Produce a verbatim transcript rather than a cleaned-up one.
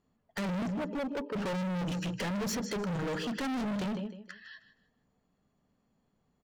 Al mismo tiempo que fueron modificándose tecnológicamente,